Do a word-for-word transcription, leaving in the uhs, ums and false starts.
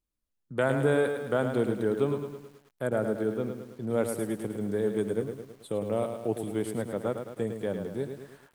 Ben de ben de öyle diyordum. Herhalde diyordum üniversite bitirdim de evlenirim. Sonra otuz beşine kadar denk gelmedi.